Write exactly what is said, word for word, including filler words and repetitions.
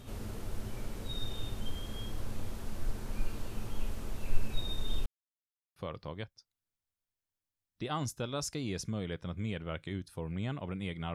Företaget. De anställda ska ges möjligheten att medverka i utformningen av den egna